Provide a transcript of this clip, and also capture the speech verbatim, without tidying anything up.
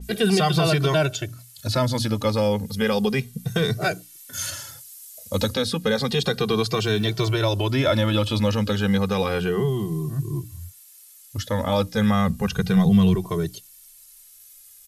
Sám som, si do... Sám som si dokázal, zbieral body. No tak to je super. Ja som tiež takto dostal, že niekto zbieral body a nevedel čo s nožom, takže mi ho dal a ja, že uh, uh. Už tam, ale ten má, počkaj, ten má umelú rukoveď.